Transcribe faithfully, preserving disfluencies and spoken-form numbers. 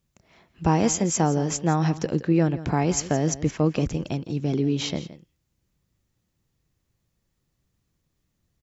Buyers and sellers now have to agree on a price first before getting an evaluation.